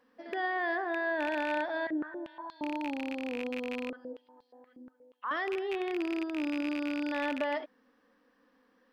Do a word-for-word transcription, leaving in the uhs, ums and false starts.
عن النبأ